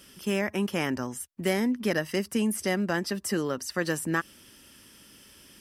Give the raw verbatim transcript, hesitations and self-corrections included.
care, and candles. Then get a fifteen-stem bunch of tulips for just nine.